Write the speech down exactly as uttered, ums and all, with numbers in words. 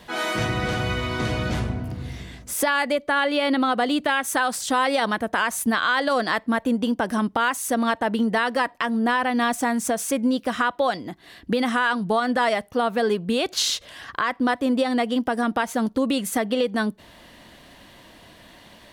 Sa detalye ng mga balita, sa Australia, matataas na alon at matinding paghampas sa mga tabing dagat ang naranasan sa Sydney kahapon. Binaha ang Bondi at Clovelly Beach at matindi ang naging paghampas ng tubig sa gilid ng